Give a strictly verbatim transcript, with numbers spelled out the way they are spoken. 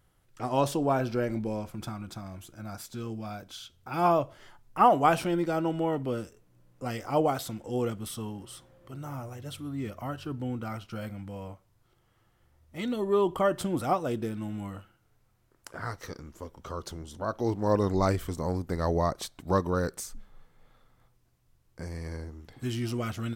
I also watch Dragon Ball from time to time, and I still watch. I I don't watch Family Guy no more, but like I watch some old episodes. But nah, like that's really it. Archer, Boondocks, Dragon Ball. Ain't no real cartoons out like that no more. I couldn't fuck with cartoons. Rocko's Modern Life is the only thing I watched. Rugrats. And did you used to watch Ren,